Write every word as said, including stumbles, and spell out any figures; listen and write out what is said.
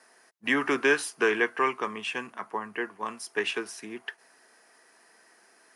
Due to this, the Electoral Commission appointed one special seat.